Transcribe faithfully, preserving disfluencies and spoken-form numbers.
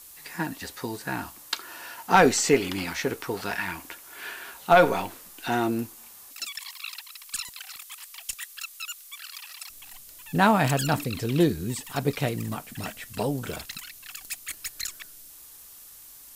You can, it just pulls out. Oh, silly me, I should have pulled that out. Oh well. Um, now I had nothing to lose, I became much, much bolder.